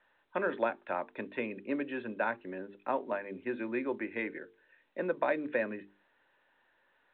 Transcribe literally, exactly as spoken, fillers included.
Hunter's laptop contained images and documents outlining his illegal behavior and the Biden family's